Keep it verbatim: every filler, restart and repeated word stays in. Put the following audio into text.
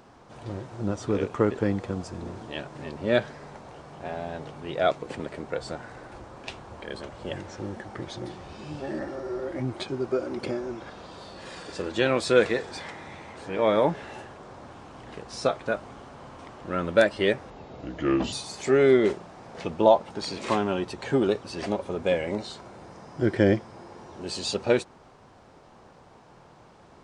Yeah, and that's where the propane comes in. Yeah, in here, and the output from the compressor goes in here. So the compressor into the burn can. So the general circuit, the oil gets sucked up around the back here. It goes through the block. This is primarily to cool it. This is not for the bearings. Okay. This is supposed